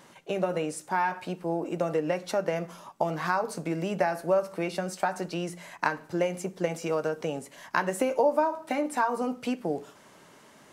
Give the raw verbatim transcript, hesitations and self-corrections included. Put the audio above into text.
in that they inspire people, in that they lecture them on how to be leaders, wealth creation strategies, and plenty, plenty other things. And they say over ten thousand people